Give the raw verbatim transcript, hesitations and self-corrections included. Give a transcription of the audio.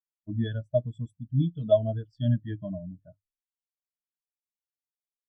L'audio era stato sostituito da una versione più economica.